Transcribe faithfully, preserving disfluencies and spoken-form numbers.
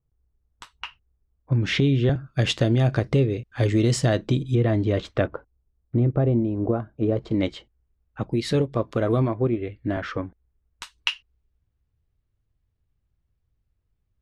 Omushaija ashutami aha katebe ajwaire esaati y'erangi ya kitaka n'empare ndaingwa eya kinekye akwaitse orupapura rw'amahurire nashoma.